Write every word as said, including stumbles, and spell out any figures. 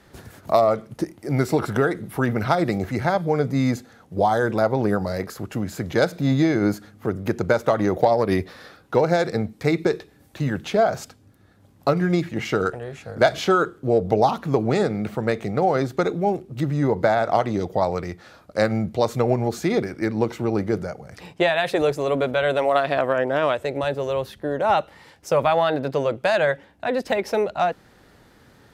Uh, and this looks great for even hiding. If you have one of these wired lavalier mics, which we suggest you use for get the best audio quality, go ahead and tape it to your chest underneath your shirt. Under your shirt. That shirt will block the wind from making noise, but it won't give you a bad audio quality. And plus, no one will see it. it. It looks really good that way. Yeah, it actually looks a little bit better than what I have right now. I think mine's a little screwed up. So if I wanted it to look better, I just take some uh,